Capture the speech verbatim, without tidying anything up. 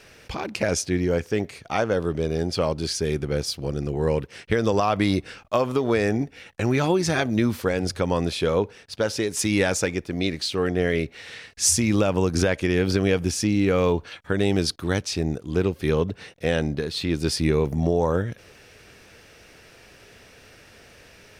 podcast studio I think I've ever been in, so I'll just say the best one in the world, here in the lobby of the Wynn. And we always have new friends come on the show, especially at C E S. I get to meet extraordinary C-level executives, and we have the C E O. Her name is Gretchen Littlefield, and she is the C E O of More.